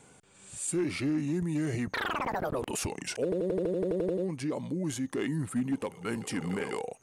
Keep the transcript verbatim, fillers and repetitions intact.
C G M R Produções, onde a música é infinitamente melhor.